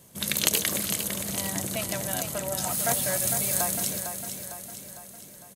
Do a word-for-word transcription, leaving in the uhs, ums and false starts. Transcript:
And I think I'm going to put a little more pressure to see if I can